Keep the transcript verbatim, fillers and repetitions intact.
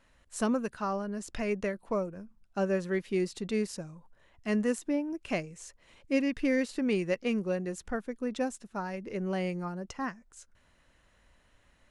Some of the colonists paid their quota, others refused to do so, and this being the case, it appears to me that England is perfectly justified in laying on a tax.